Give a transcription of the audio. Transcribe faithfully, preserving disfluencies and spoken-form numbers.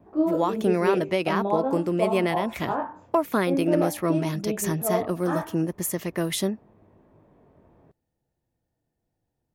walking around the Big Apple con tu media naranja, or finding the most romantic sunset overlooking the Pacific Ocean.